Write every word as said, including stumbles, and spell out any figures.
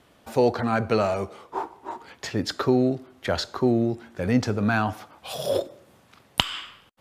Fork and I blow till it's cool, just cool, then into the mouth.